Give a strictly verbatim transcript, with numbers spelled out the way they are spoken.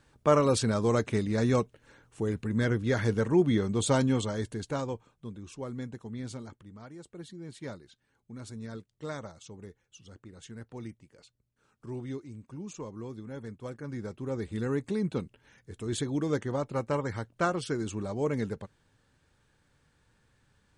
Para la senadora Kelly Ayotte, fue el primer viaje de Rubio en dos años a este estado, donde usualmente comienzan las primarias presidenciales, una señal clara sobre sus aspiraciones políticas. Rubio incluso habló de una eventual candidatura de Hillary Clinton. Estoy seguro de que va a tratar de jactarse de su labor en el departamento.